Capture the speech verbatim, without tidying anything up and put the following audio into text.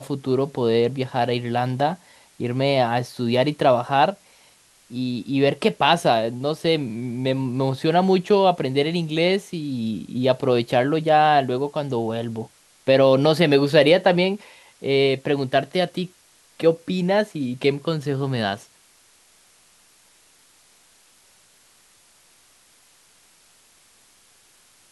futuro poder viajar a Irlanda, irme a estudiar y trabajar y, y ver qué pasa. No sé, me, me emociona mucho aprender el inglés y, y aprovecharlo ya luego cuando vuelvo. Pero no sé, me gustaría también eh, preguntarte a ti qué opinas y qué consejo me das.